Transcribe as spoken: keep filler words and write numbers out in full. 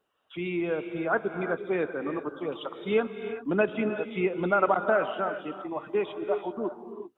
في في عده ملفات انا نربط فيها شخصيا من ألفين في من أربعطاش جانفي ألفين وأحد عشر الى حدود